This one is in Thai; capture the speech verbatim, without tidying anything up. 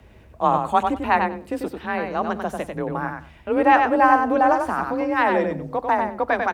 คอร์สที่แพงที่สุดให้แล้วมันจะเสร็จเร็วมากเวลาเวลาดูแลรักษาก็ง่ายๆเลยหนูก็แปรงก็แปรงฟัน